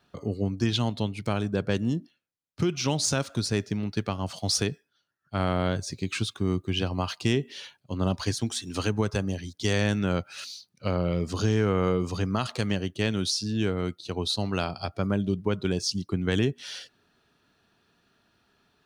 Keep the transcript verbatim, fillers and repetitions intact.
auront déjà entendu parler d'Apani. Peu de gens savent que ça a été monté par un Français. Euh, c'est quelque chose que, que j'ai remarqué. On a l'impression que c'est une vraie boîte américaine, euh, vraie, euh, vraie marque américaine aussi, euh, qui ressemble à, à pas mal d'autres boîtes de la Silicon Valley.